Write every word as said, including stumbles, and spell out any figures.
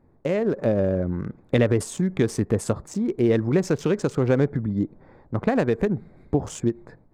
elle, euh, elle avait su que c'était sorti et elle voulait s'assurer que ça soit jamais publié. Donc là, elle avait fait une poursuite